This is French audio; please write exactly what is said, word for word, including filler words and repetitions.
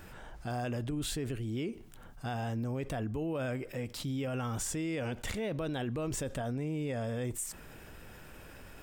euh, le douze février. Euh, Noé Talbot euh, euh, qui a lancé un très bon album cette année euh,